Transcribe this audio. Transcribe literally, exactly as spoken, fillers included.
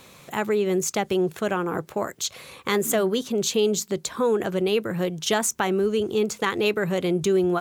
ever even stepping foot on our porch. And so we can change the tone of a neighborhood just by moving into that neighborhood and doing what